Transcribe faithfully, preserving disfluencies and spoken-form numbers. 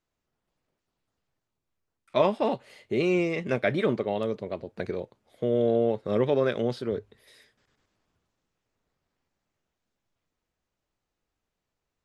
ああ、ええ、なんか理論とか学ぶとかとったけど。ほー、なるほどね。面白い。